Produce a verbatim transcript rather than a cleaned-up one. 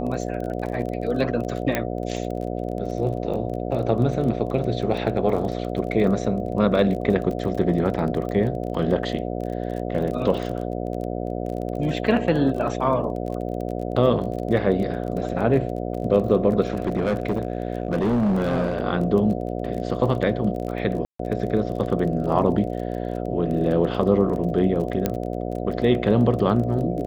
مثلًا والّا حاجة، يقول لك ده أنت في نعمة. بالضبط آه. آه، طب مثلًا ما فكّرتش تروح حاجة برّه مصر، تركيا مثلًا؟ وأنا باقلِّب كده كنت شُفت فيديوهات عن تركيا، ما أقولكش كانت آه، تحفة. المشكلة في الأسعار. آه، دي حقيقة، بس عارف بافضل برضه أشوف فيديوهات كده بالاقيهم آه، عندهم الثقافة بتاعتهم حلوة، تحس كده ثقافة بين العربي وال والحضارة الأوروبية وكده، وتلاقي الكلام برضه عنهم